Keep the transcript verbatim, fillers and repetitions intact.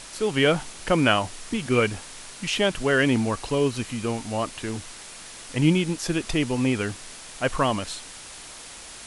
Sylvia, come now, be good. You shan't wear any more clothes if you don't want to. And you needn't sit at table neither. I promise.